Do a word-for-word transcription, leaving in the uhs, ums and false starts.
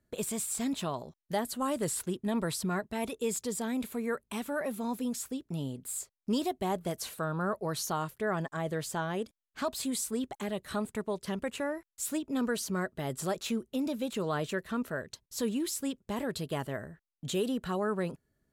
is essential. That's why the Sleep Number Smart Bed is designed for your ever-evolving sleep needs. Need a bed that's firmer or softer on either side? Helps you sleep at a comfortable temperature? Sleep Number Smart Beds let you individualize your comfort, so you sleep better together. J D Power ranked